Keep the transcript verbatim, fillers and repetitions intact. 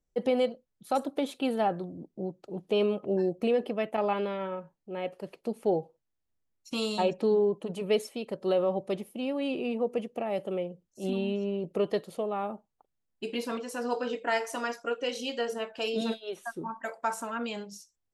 Dependendo, só tu pesquisar do, o, o, tema, o clima que vai estar lá na, na época que tu for. Sim, Aí tu, tu diversifica, tu leva roupa de frio e, e roupa de praia também. sim. E protetor solar. E principalmente essas roupas de praia que são mais protegidas, né? Porque aí já fica com Isso. uma preocupação a menos.